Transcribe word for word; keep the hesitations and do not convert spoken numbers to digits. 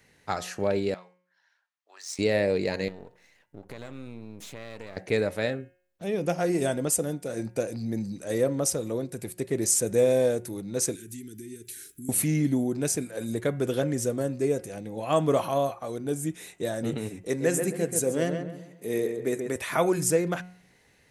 عشوائية وزيادة يعني، و- وكلام شارع كده، فاهم؟ ايوه ده حقيقي. يعني مثلا انت انت من ايام مثلا لو انت تفتكر السادات والناس القديمه ديت، وفيلو والناس ال- اللي كانت بتغني زمان ديت يعني، وعمرو حاحه والناس دي يعني. الناس دي كانت زمان آه، بت- بتحاول زي ما